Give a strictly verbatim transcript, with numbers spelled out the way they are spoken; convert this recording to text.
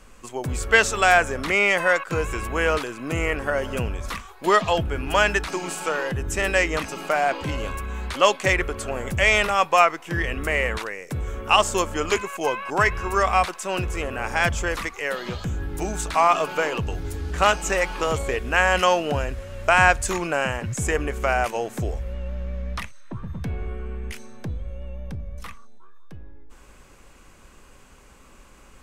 where we specialize in men haircuts as well as men hair units. We're open Monday through Saturday, ten A M to five P M Located between A and R Barbecue and Mad Rag. Also, if you're looking for a great career opportunity in a high traffic area, booths are available. Contact us at nine oh one, five two nine, seven five oh four.